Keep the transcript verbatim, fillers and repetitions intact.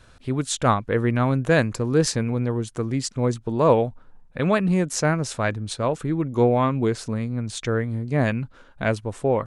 He would stop every now and then to listen when there was the least noise below, and when he had satisfied himself, he would go on whistling and stirring again, as before.